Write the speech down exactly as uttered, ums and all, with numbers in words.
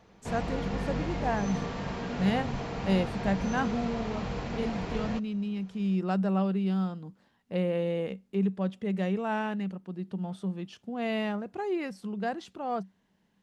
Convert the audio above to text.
Começar a ter responsabilidade, né, eh, ficar aqui na rua, ele tem uma menininha que lá da Laureano, eh, ele pode pegar e ir lá, né, para poder tomar um sorvete com ela, é para isso, lugares próximos.